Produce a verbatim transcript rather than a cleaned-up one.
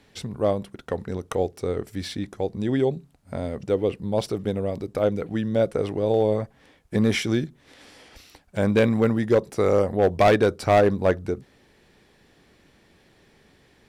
round with a company called uh, V C called Newion. Uh, that was must have been around the time that we met as well uh, initially. And then when we got, uh, well, by that time, like the